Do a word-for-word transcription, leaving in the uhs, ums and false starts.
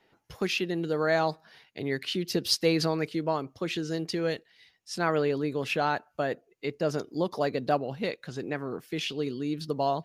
push it into the rail and your Q-tip stays on the cue ball and pushes into it, it's not really a legal shot, but it doesn't look like a double hit because it never officially leaves the ball.